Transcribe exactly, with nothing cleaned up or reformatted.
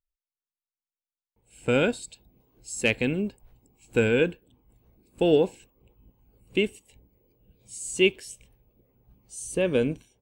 first, second, third, fourth, fifth, sixth, seventh,